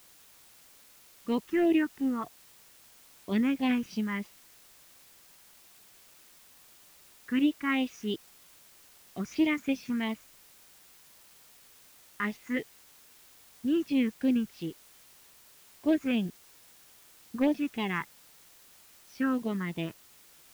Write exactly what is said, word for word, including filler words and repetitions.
ご協力をお願いします。繰り返しお知らせします。明日にじゅうくにちごぜんごじから正午まで